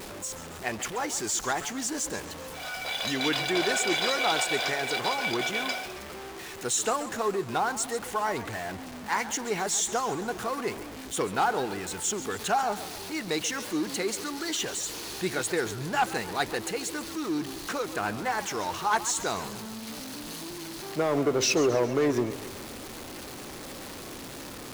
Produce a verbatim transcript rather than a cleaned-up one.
and twice as scratch resistant. You wouldn't do this with your non-stick pans at home, would you? The stone-coated non-stick frying pan actually has stone in the coating. So not only is it super tough, it makes your food taste delicious. Because there's nothing like the taste of food cooked on natural hot stone. Now I'm going to show you how amazing